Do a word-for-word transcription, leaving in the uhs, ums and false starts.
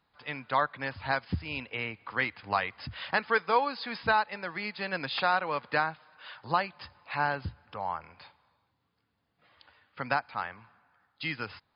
in darkness have seen a great light. And for those who sat in the region in the shadow of death, light has dawned. From that time, Jesus